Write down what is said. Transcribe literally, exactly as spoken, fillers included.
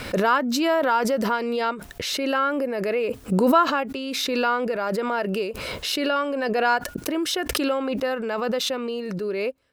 राज्यराजधान्यां शिलाङ्ग् नगरे गुवाहाटी शिलाङ्ग् राजमार्गे शिलाङ्ग् नगरात् त्रिंशत् किलोमीटर् नवदश मील् दूरे